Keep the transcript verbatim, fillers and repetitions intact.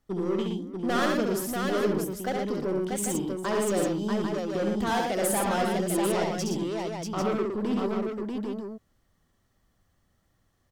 ನೋಡಿ ನಾಲ್ವರು ಸ್ನಾನವನ್ನು ಕತ್ತುಕೊಂಕಿಸಿ ಅಯ್ಯ ಎಂಥ ಕೆಲಸ ಮಾಡಿದಳೆ ಅಜ್ಜಿ. ಅವಳು ಕುಡಿದು